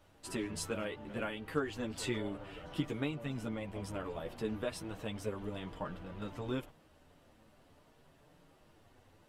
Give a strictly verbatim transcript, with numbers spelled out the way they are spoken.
Students that I that I encourage them to keep the main things the main things in their life, to invest in the things that are really important to them, to live